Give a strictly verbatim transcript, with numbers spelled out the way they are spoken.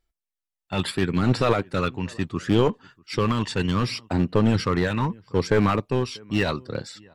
Els firmants de l'acta de constitució són els senyors Antonio Soriano, José Martos i altres.